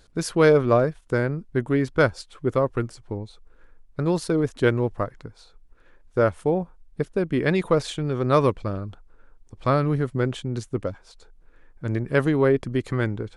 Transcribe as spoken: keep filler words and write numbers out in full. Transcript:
This way of life, then, agrees best with our principles, and also with general practice. Therefore, if there be any question of another plan, the plan we have mentioned is the best, and in every way to be commended.